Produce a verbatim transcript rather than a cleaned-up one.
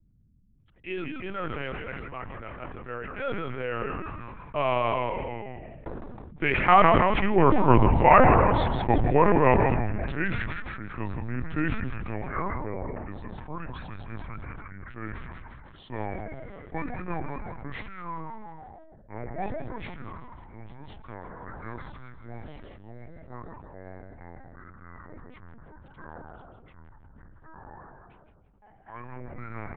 is International Ex Machina. That's a very good there. Uh, they had a cure for the virus, but what about the mutations? Because the mutations you know airborne is a pretty significant mutation. So, but you know, this year, I want this year, is this guy, I guess he was a little working on maybe an opportunity to, I don't know,